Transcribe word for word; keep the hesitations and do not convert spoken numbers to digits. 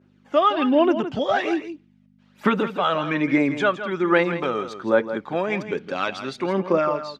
Thought wanted to play. For the final minigame, jump through the rainbows, collect the coins, but dodge the storm clouds.